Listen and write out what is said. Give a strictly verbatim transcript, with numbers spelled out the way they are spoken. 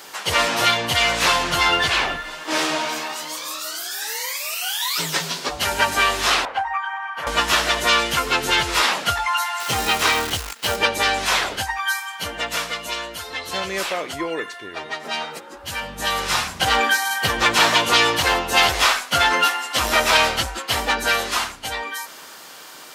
Tell me about your experience.